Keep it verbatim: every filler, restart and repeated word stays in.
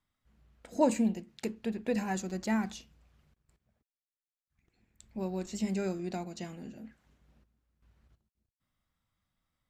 获取你的对对对他来说的价值。我我之前就有遇到过这样的人。